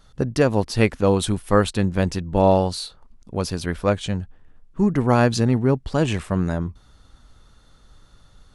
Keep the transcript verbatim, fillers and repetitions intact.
"The devil take those who first invented balls," was his reflection. "Who derives any real pleasure from them?"